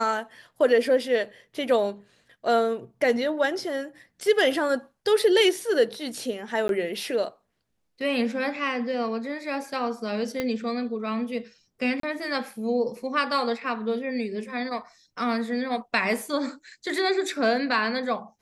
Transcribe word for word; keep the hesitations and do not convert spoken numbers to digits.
啊，或者说是这种，嗯、感觉完全基本上的都是类似的剧情，还有人设。对，你说的太对了，我真是要笑死了。尤其是你说那古装剧，感觉他们现在服服化道的差不多，就是女的穿那种，啊，是那种白色，就真的是纯白那种